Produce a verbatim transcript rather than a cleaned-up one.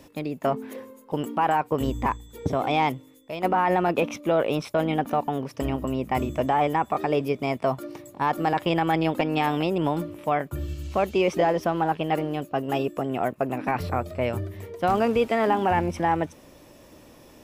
nyo dito kum para kumita. So, ayan. Kayo na bahala mag-explore. Install nyo na to kung gusto nyo kumita dito. Dahil napaka-legit na ito. At malaki naman yung kanyang minimum for forty U S dollars. So, malaki na rin yun pag naipon nyo or pag naka-cash out kayo. So, hanggang dito na lang. Maraming salamat.